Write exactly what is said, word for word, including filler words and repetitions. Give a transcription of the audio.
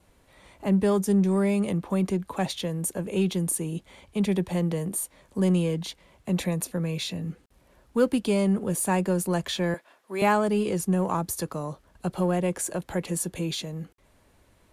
and builds enduring and pointed questions of agency, interdependence, lineage, and transformation. We'll begin with Saigo's lecture, Reality is No Obstacle, A Poetics of Participation.